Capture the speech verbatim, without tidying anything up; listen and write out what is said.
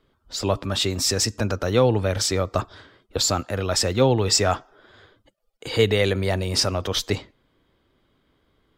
slot machines ja sitten tätä jouluversiota, jossa on erilaisia jouluisia hedelmiä niin sanotusti.